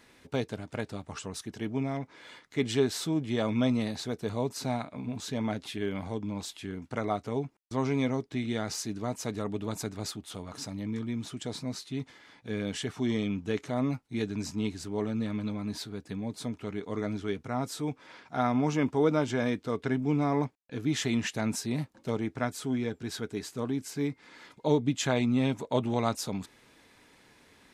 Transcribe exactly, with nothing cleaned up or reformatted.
Péter a preto apoštolský tribunál, keďže súdia v mene svätého Otca musia mať hodnosť prelátov. Zloženie roty je asi dvadsať alebo dvadsaťdva sudcov, ak sa nemýlim v súčasnosti. Šefuje im dekan, jeden z nich zvolený a menovaný svätým Otcom, ktorý organizuje prácu. A môžem povedať, že je to tribunál vyššej inštancie, ktorý pracuje pri Svätej stolici, obyčajne v odvolacom